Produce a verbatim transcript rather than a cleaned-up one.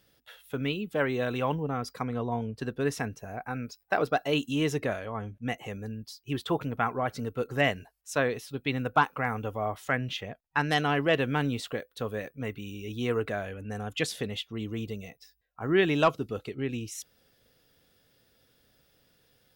for me very early on when I was coming along to the Buddhist Center, and that was about eight years ago I met him, and he was talking about writing a book then. So it's sort of been in the background of our friendship. And then I read a manuscript of it maybe a year ago, and then I've just finished rereading it. I really love the book. It really